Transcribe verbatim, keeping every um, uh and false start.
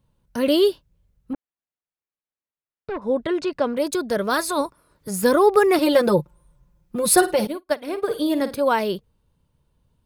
अड़े! त होटल जे कमरे जो दरवाज़ो ज़रो बि न हिलंदो। मूं सां पहिरियों कॾहिं बि इएं न थियो आहे।